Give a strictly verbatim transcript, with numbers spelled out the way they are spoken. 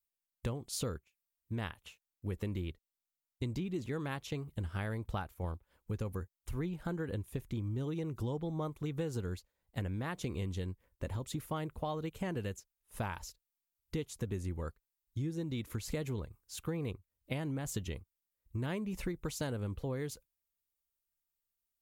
Don't search, match with Indeed. Indeed is your matching and hiring platform with over three hundred fifty million global monthly visitors and a matching engine that helps you find quality candidates fast. Ditch the busy work. Use Indeed for scheduling, screening, and messaging. ninety-three percent of employers